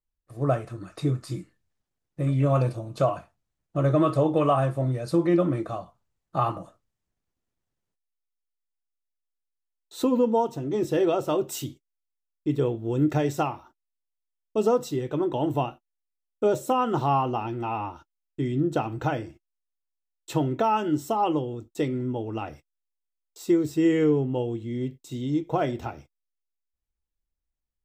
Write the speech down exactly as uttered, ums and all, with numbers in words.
鼓勵同埋挑戰。你與我哋同在，我哋咁嘅禱告啦，係奉耶穌基督名求，阿門。蘇東坡曾經寫過一首詞，叫做《浣溪沙》。嗰首詞係咁樣講法：佢話山下難涯短暫溪，松間沙路淨無泥，蕭蕭無語只攜啼。